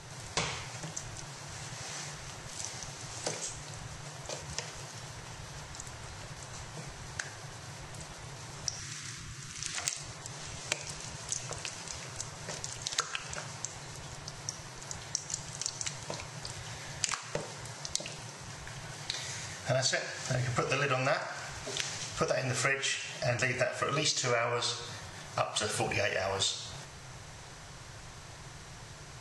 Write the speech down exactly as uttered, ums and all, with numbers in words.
And that's it. Now you can put the lid on that, put that in the fridge and leave that for at least two hours, up to forty-eight hours.